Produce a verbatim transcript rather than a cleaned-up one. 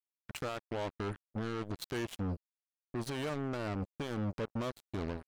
track walker near the station was a young man, thin but muscular.